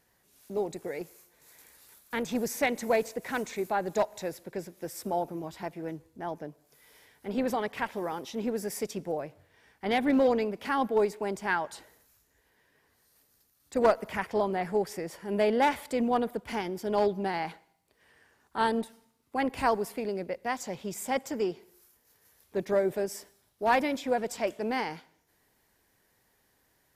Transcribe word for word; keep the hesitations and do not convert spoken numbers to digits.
law degree. And he was sent away to the country by the doctors because of the smog and what have you in Melbourne. And he was on a cattle ranch, and he was a city boy. And every morning the cowboys went out to work the cattle on their horses, and they left in one of the pens an old mare. And when Cal was feeling a bit better, he said to the, the drovers, "Why don't you ever take the mare?"